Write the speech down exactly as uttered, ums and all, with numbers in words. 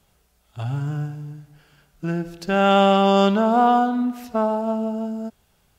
I live down on fire.